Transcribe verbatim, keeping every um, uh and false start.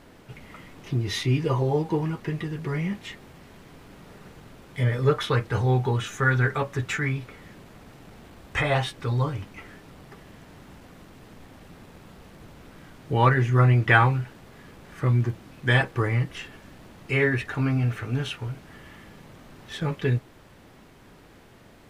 Can you see the hole going up into the branch? And it looks like the hole goes further up the tree past the light. Water's running down from the, that branch. Air's coming in from this one. Something